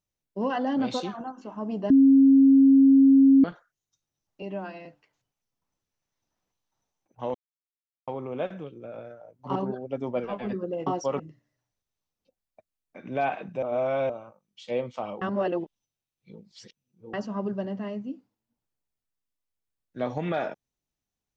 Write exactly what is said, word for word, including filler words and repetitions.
وهو قال لها انا ماشي. طالع انا وصحابي ده. ايه رأيك؟ هو هو الولاد ولا جروب اه، ولاد اول وبنات ولاد خلاص برضه؟ كده. لا ده مش هينفع يا عم، اقول. ولو معايا صحابه البنات عادي. لو هم